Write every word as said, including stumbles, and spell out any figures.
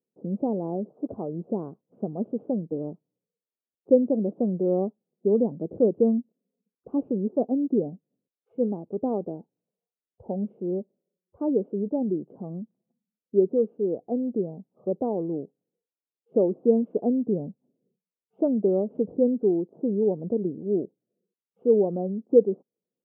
停下来思考一下什么是圣德。真正的圣德有两个特征，它是一份恩典，是买不到的，同时它也是一段旅程，也就是恩典和道路。首先是恩典，圣德是天主赐予我们的礼物，是我们借着